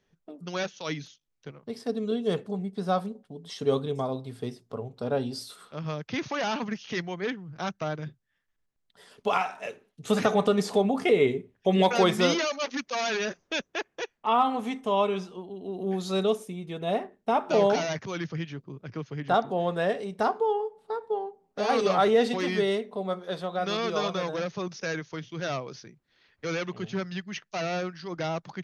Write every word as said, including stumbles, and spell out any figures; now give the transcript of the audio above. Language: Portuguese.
Não é só isso, entendeu? Tem que ser diminuído, é. Por mim, pisava em tudo. Destruiu o Grimar logo de vez e pronto, era isso. Uhum. Quem foi a árvore que queimou mesmo? Ah, tá, né? Pô, você tá contando isso como o quê? Como uma pra coisa. Mim é uma vitória. Ah, uma vitória, o, o, o genocídio, né? Tá bom. Não, cara, aquilo ali foi ridículo. Aquilo foi ridículo. Tá bom, né? E tá bom, tá bom. Não, aí, não, aí a gente foi... vê como é jogado. Não, não, ordem, não. Né? Agora falando sério, foi surreal, assim. Eu lembro que eu tive amigos que pararam de jogar porque